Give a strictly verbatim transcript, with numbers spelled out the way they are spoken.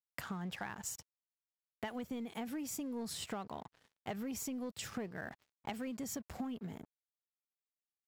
contrast. That within every single struggle, every single trigger, every disappointment,